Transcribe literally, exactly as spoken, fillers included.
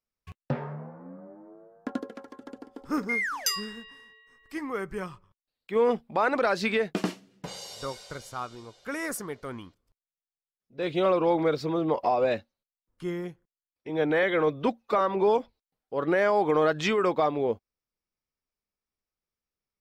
king होया पिया क्यों बान बरासी के डॉक्टर साहब में क्लेश मिटोनी देखियो वाला रोग मेरे समझ में आवे के इंगे नए गणो दुख काम गो और नए ओ गणो राज्जी वडो काम गो